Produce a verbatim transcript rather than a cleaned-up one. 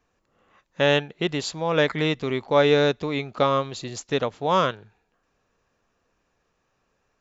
and it is more likely to require two incomes instead of one.